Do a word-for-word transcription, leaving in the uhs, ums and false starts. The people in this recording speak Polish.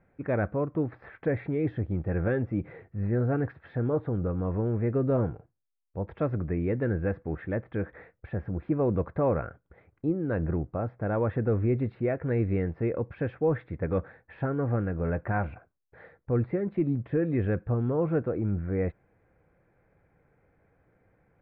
Kilka raportów z wcześniejszych interwencji związanych z przemocą domową w jego domu. Podczas gdy jeden zespół śledczych przesłuchiwał doktora, inna grupa starała się dowiedzieć jak najwięcej o przeszłości tego szanowanego lekarza. Policjanci liczyli, że pomoże to im wyjaśnić